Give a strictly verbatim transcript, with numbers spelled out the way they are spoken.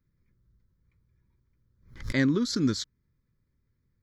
and loosen the